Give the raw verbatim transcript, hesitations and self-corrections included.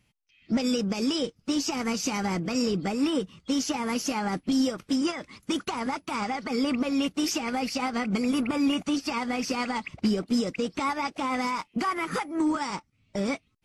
Bali bali, di shava shava, bali bali, di shava shava, pio pio, di cava cava, bali bali, di shava shava, bali bali, di shava shava, pio pio, di cava cava, gonna hot mua. Eh?